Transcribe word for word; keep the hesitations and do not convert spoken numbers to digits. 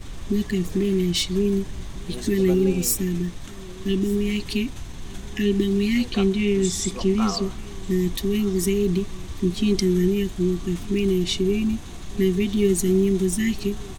mwaka elfu mbili na ishirini ikiwa na nyimbo saba. Albamu yake albamu yake ndiyo ilisikilizwa na watu wengi zaidi nchini Tanzania kwa mwaka elfu mbili na ishirini, na video za nyimbo zake